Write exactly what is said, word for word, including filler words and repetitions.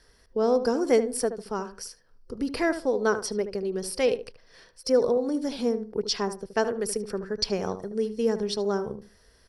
"Well, go then," said the fox, "but be careful not to make any mistake. Steal only the hen which has the feather missing from her tail, and leave the others alone."